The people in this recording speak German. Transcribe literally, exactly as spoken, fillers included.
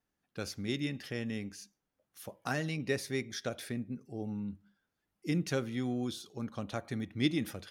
dass Medientrainings vor allen Dingen deswegen stattfinden, um Interviews und Kontakte mit Medienvertretern